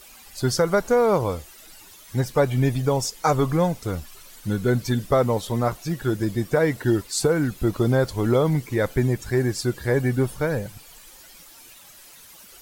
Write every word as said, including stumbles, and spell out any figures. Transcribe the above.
Ce Salvatore, n'est-ce pas d'une évidence aveuglante? Ne donne-t-il pas dans son article des détails que seul peut connaître l'homme qui a pénétré les secrets des deux frères?